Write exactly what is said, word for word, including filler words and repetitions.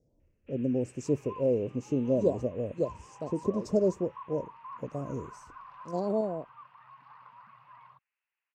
in the more specific area of machine learning, yeah. is that right? Yes, that's So could right. you tell us what, what, what that is? Uh,